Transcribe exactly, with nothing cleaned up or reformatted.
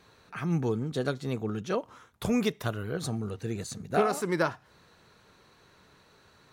한 분 제작진이 고르죠. 통기타를 선물로 드리겠습니다. 그렇습니다.